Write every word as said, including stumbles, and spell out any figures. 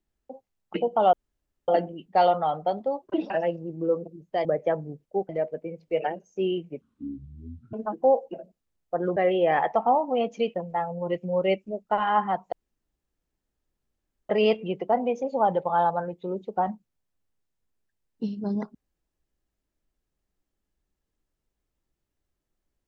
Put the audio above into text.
Aku kalau lagi kalau nonton tuh lagi belum bisa baca buku, dapet inspirasi gitu. Hmm. Aku perlu kali ya. Atau kamu punya cerita tentang murid-muridmu kah atau murid gitu kan? Biasanya suka ada pengalaman lucu-lucu kan? Ih, banyak.